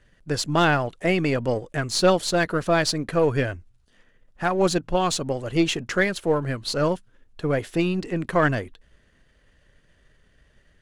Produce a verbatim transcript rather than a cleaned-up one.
this mild, amiable, and self-sacrificing Kohen. How was it possible that he should transform himself to a fiend incarnate?